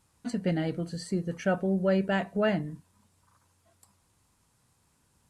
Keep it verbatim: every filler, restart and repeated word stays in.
Might have been able to see the trouble way back when.